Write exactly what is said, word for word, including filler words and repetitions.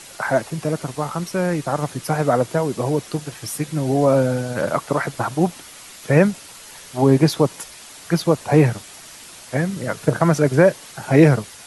حلقتين تلاتة أربعة خمسة يتعرف يتصاحب على بتاعه ويبقى هو التوب في السجن وهو أكتر واحد محبوب، فاهم؟ وجس وات جس وات هيهرب، فاهم؟ يعني في الخمس أجزاء هيهرب.